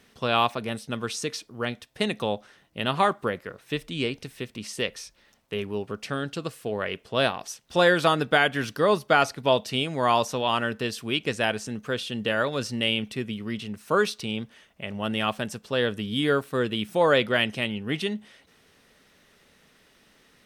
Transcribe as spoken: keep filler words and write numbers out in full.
playoff against number six ranked Pinnacle in a heartbreaker, fifty-eight to fifty-six. They will return to the four A playoffs. Players on the Badgers girls basketball team were also honored this week as Addison Prestondero was named to the region first team and won the Offensive Player of the Year for the four A Grand Canyon region.